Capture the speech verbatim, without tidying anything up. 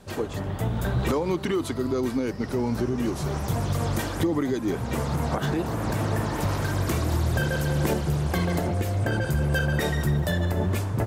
Хочет. Да он утрется, когда узнает, на кого он зарубился. Кто бригадир? Пошли.